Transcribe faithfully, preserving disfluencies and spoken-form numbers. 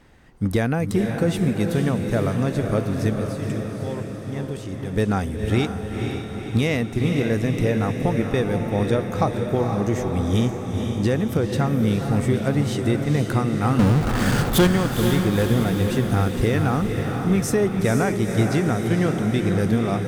Janaki Kashmir Tonyo Telanga Padu Zimesi Yandoshi de Benayu Ri Yen Trinity Lezentena Kongi Bebe Konja Kak Kor Murushui Jennifer Chang Ni Kongshu Arishi de Tine Kang Nang Sonyo Tumbi Ledun La Yamshita Tena Mixe Janaki Gijina Sonyo Tumbi Ledun La